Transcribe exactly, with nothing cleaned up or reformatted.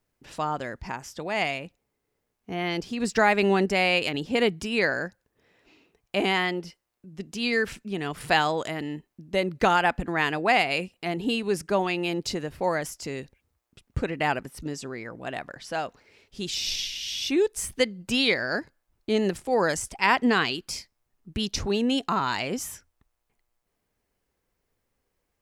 father passed away. And he was driving one day and he hit a deer, and the deer, you know, fell and then got up and ran away. And he was going into the forest to put it out of its misery or whatever. So he shoots the deer in the forest at night between the eyes.